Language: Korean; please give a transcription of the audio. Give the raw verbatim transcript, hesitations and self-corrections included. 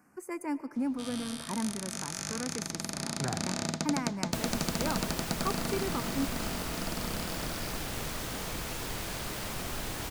흡수하지 않고 그냥 보관하면 바람 들어도 맛이 떨어질 수 있어요. 네. 하나하나 떠주시고요. 껍질을 벗긴